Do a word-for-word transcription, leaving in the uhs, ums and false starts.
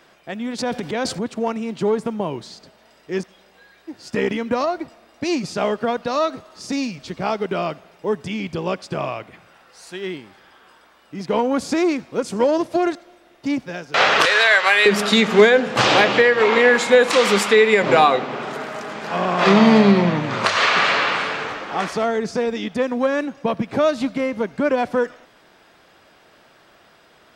And you just have to guess which one he enjoys the most. Is Stadium Dog, B, Sauerkraut Dog, C, Chicago Dog, or D, Deluxe Dog? C. He's going with C. Let's roll the footage. Keith has it. Hey there, my name's Keith Wynn. My favorite Wiener Schnitzel is a Stadium Dog. Uh, mm. I'm sorry to say that you didn't win, but because you gave a good effort,